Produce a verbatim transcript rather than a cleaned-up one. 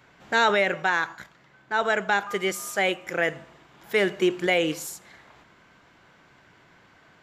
Now we're back. Now we're back to this sacred, filthy place.